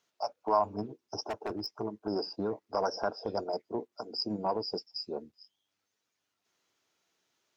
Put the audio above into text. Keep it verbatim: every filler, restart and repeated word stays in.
Actualment està prevista l'ampliació de la xarxa de metro amb cinc noves estacions.